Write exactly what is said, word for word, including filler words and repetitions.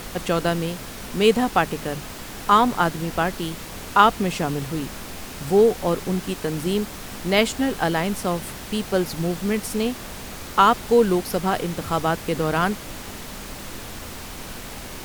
चौदह में मेधा पाटेकर आम आदमी पार्टी आप में शामिल हुई। वो और उनकी तंजीम national alliance of peoples movements ने आप को लोकसभा इंतखाबात के दौरान